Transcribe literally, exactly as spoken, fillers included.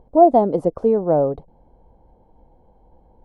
Before them is a clear road.